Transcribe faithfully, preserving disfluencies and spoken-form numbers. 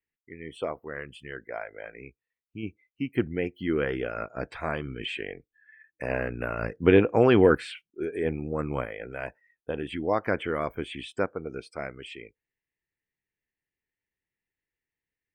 your new software engineer guy, man. He he he could make you a uh, a time machine, and uh, but it only works in one way, and that that is you walk out your office, you step into this time machine.